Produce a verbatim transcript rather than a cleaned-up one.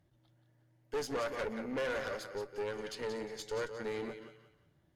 Bismarck had a manor house built there retaining the historic name